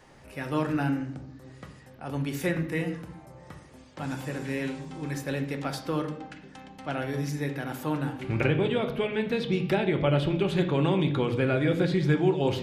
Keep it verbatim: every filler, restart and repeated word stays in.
que adornan a don Vicente, van a hacer de él un excelente pastor para la diócesis de Tarazona. Rebollo actualmente es vicario para asuntos económicos de la diócesis de Burgos.